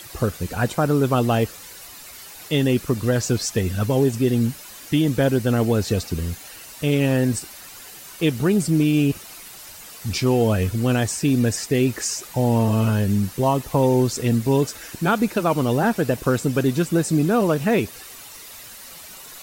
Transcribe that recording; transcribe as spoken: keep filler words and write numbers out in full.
perfect. I try to live my life in a progressive state. I'm always getting, being better than I was yesterday. And it brings me joy when I see mistakes on blog posts and books, not because I want to laugh at that person, but it just lets me know, like, hey,